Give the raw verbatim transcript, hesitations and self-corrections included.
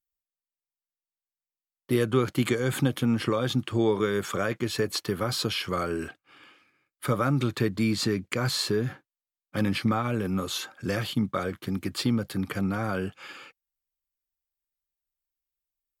Der durch die geöffneten Schleusentore freigesetzte Wasserschwall verwandelte diese Gasse, einen schmalen, aus Lärchenbalken gezimmerten Kanal,